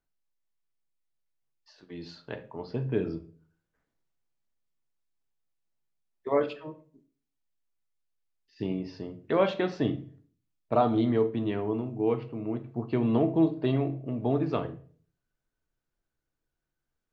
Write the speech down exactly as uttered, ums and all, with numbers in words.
Isso, isso. É, com certeza. Eu acho, sim, sim. Eu acho que assim, para mim, minha opinião, eu não gosto muito porque eu não con- tenho um bom design.